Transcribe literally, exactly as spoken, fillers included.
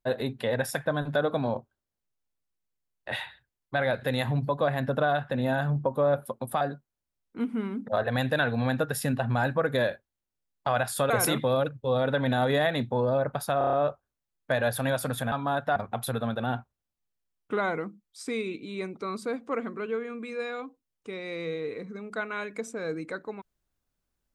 eh, y que era exactamente algo como, verga, tenías un poco de gente atrás, tenías un poco de f- fall, Ujú, probablemente en algún momento te sientas mal porque ahora solo que sí, claro. pudo haber, pudo haber terminado bien y pudo haber pasado, pero eso no iba a solucionar más, ta- absolutamente nada. Claro, sí, y entonces, por ejemplo, yo vi un video que es de un canal que se dedica como